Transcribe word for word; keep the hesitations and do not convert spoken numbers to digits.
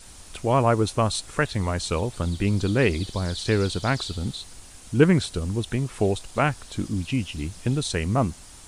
While I was thus fretting myself and being delayed by a series of accidents, Livingstone was being forced back to Ujiji in the same month,